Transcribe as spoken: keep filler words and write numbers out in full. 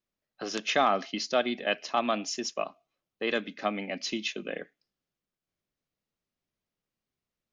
As a child he studied at Taman Siswa, later becoming a teacher there.